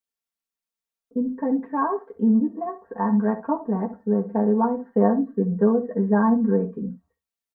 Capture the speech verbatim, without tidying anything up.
In contrast, IndiePlex and Retroplex will televise films with those assigned ratings.